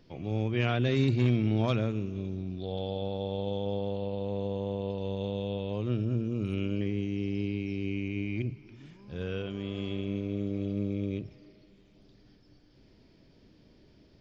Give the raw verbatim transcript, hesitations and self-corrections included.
المغضوب عليهم ولا الضالين آمين.